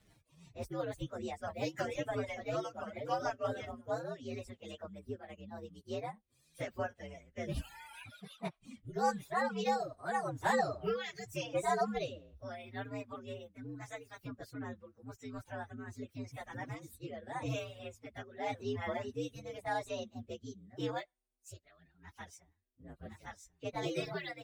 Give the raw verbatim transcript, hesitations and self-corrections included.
Estuvo los cinco días con él, cinco días con él, codo con él, codo con codo, y él es el que le convenció para que no dimitiera. Sé fuerte, Pedro. Gonzalo Miró, hola Gonzalo. Muy buenas noches. ¿Qué tal, hombre? Pues enorme, porque tengo una satisfacción personal por cómo estuvimos trabajando en las elecciones catalanas. Sí, ¿verdad? Eh, espectacular. Y por ahí estoy diciendo que estabas en, en Pekín, ¿no? Y bueno, sí, pero bueno, una farsa. Una, una farsa. ¿Qué tal? Entonces, bueno, de,